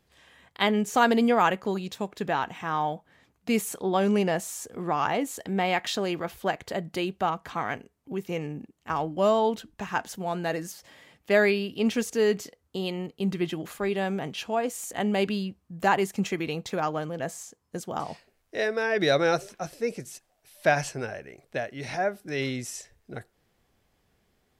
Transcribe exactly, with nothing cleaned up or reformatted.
And Simon, in your article, you talked about how this loneliness rise may actually reflect a deeper current within our world, perhaps one that is very interested in individual freedom and choice, and maybe that is contributing to our loneliness as well. Yeah, maybe. I mean, I, th- I think it's fascinating that you have these, you know,